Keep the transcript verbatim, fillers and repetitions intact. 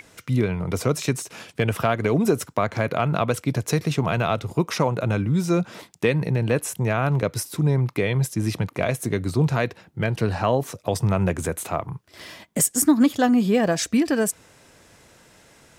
spielen. Und das hört sich jetzt wie eine Frage der Umsetzbarkeit an, aber es geht tatsächlich um eine Art Rückschau und Analyse, denn in den letzten Jahren gab es zunehmend Games, die sich mit geistiger Gesundheit, Mental Health, auseinandergesetzt haben. Es ist noch nicht lange her, da spielte das